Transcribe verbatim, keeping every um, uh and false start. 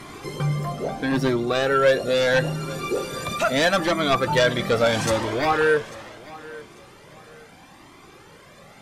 There's a ladder right there. And I'm jumping off again because I enjoy the water.